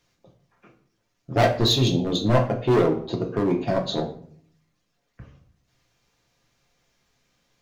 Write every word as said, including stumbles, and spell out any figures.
That decision was not appealed to the Privy Council.